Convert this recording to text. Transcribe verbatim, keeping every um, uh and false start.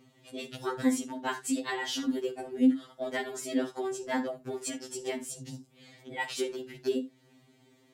Les trois principaux partis à la Chambre des communes ont annoncé leurs candidats donc pour Tiaki Tikansibi. L'actuel député